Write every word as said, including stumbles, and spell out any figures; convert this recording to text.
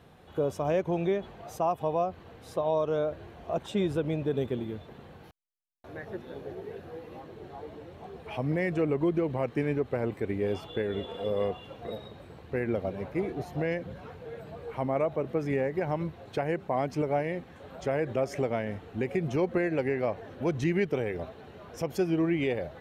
सहायक होंगे साफ़ हवा और अच्छी ज़मीन देने के लिए। हमने जो लघु उद्योग भारती ने जो पहल करी है इस पेड़ पेड़ लगाने की, उसमें हमारा पर्पज़ ये है कि हम चाहे पाँच लगाएं चाहे दस लगाएं, लेकिन जो पेड़ लगेगा वो जीवित रहेगा। सबसे ज़रूरी ये है।